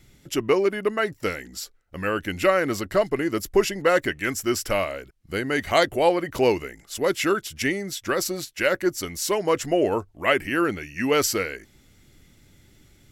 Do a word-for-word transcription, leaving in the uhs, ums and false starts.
its ability to make things. American Giant is a company that's pushing back against this tide. They make high-quality clothing, sweatshirts, jeans, dresses, jackets, and so much more right here in the U S A.